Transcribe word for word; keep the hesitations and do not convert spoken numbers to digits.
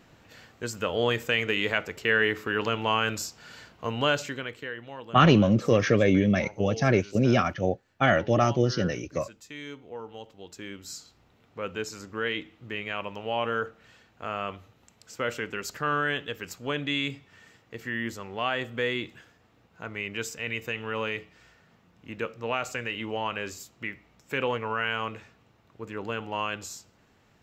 This is the only thing that you have to carry for your limb lines, unless you're going to carry more limb lines. 马里蒙特是位于美国加利福尼亚州埃尔多拉多县的一个。Tube or multiple tubes, but this is great being out on the water, um, especially if there's current, if it's windy, if you're using live bait. I mean, just anything really. You don't, the last thing that you want is be fiddling around with your limb lines.